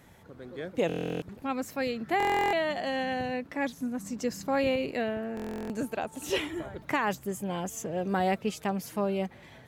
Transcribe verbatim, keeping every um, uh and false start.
Pierwszy. Mamy swoje intencje, każdy z nas idzie w swojej, będę zdradzać. Każdy z nas ma jakieś tam swoje